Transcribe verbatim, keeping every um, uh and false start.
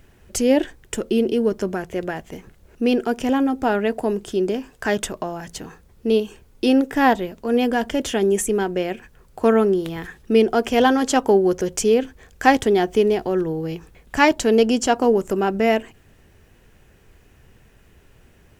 tir to in iwuotho bathe bathe. Min Okela noparore kuom kinde kaeto owacho ni in kare onego aket ranyisi maber, koro ng'iya. Min Okela nochako wuotho tir kaeto nyathine oluwe. Kaeto ne gichako wuotho maber